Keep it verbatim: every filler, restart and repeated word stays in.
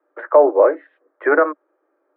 Els cowboys juren